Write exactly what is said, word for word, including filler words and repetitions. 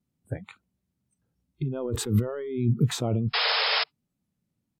think? You know, it's a very exciting